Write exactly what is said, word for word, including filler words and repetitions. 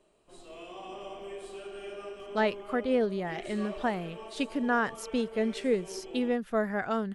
Like Cordelia in the play, she could not speak untruths even for her own